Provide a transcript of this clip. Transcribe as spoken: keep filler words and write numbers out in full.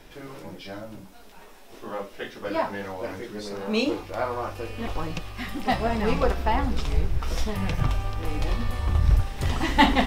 Two and John. For a picture by yeah. the Camino one. Me? I don't know. I think well, we would have found you.